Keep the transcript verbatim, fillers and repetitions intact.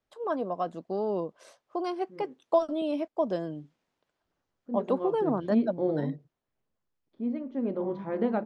엄청 많이 봐 가지고 네. 흥행했겠거니 했거든. 근데 어 또 뭔가 흥행은 그 안 기 됐나 보네. 어 기생충이 너무 잘 돼 아. 가